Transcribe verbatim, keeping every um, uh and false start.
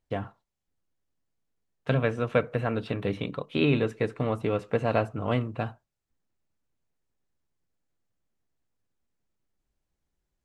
Ya. Pero pues eso fue pesando ochenta y cinco kilos, que es como si vos pesaras noventa.